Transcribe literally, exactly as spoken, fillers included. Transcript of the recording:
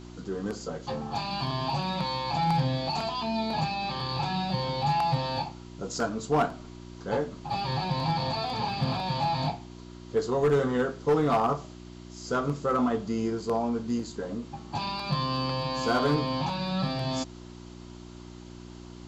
during this section. That's sentence one. Okay? Okay, so what we're doing here, pulling off, seventh fret on my D, this is all on the D string. Seven,